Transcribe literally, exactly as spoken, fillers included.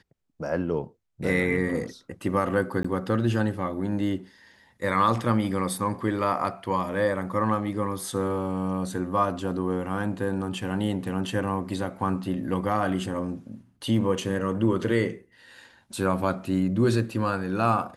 Bello, bello E, Mykonos. e ti parlo ecco di quattordici anni fa, quindi era un'altra Mykonos, non quella attuale, era ancora una Mykonos eh, selvaggia dove veramente non c'era niente, non c'erano chissà quanti locali, c'era un tipo, ce n'erano due o tre, ci siamo fatti due settimane là